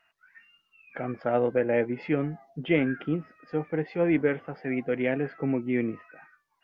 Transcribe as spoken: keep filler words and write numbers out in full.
Cansado de la edición, Jenkins se ofreció a diversas editoriales como guionista.